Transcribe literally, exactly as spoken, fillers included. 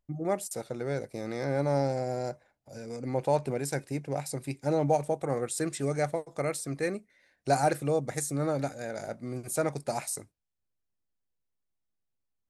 ممارسة، خلي بالك يعني انا لما تقعد تمارسها كتير تبقى احسن فيها. انا لما بقعد فترة ما برسمش واجي افكر ارسم تاني، لا عارف اللي هو بحس ان انا لا، من سنة كنت احسن.